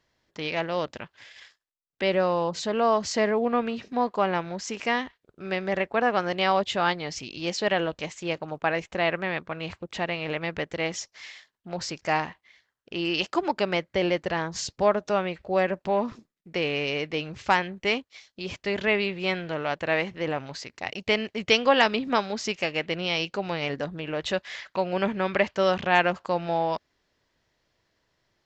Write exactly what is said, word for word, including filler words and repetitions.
te llega lo otro. Pero solo ser uno mismo con la música me, me recuerda cuando tenía ocho años y, y eso era lo que hacía, como para distraerme, me ponía a escuchar en el M P tres música y es como que me teletransporto a mi cuerpo de, de infante y estoy reviviéndolo a través de la música. Y, ten- y tengo la misma música que tenía ahí como en el dos mil ocho con unos nombres todos raros como